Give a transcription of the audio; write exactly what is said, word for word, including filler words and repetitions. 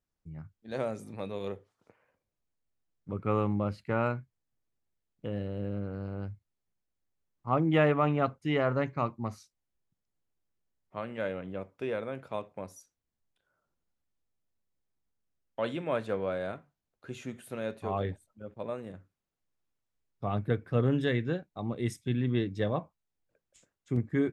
Ya. Bilemezdim ha, doğru. Bakalım başka. Ee, hangi hayvan yattığı yerden kalkmaz? Hangi hayvan yattığı yerden kalkmaz? Ayı mı acaba ya? Kış uykusuna yatıyor, Hayır. kalkmıyor falan ya. Kanka karıncaydı ama esprili bir cevap. Çünkü